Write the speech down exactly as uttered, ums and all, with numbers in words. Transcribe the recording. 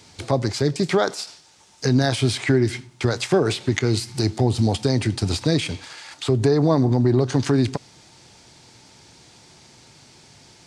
public safety threats and national security threats first, because they pose the most danger to this nation. So day one, we're going to be looking for these